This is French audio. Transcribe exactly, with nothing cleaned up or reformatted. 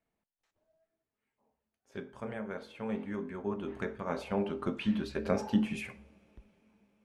Cette première version est due au bureau de préparation de copie de cette institution.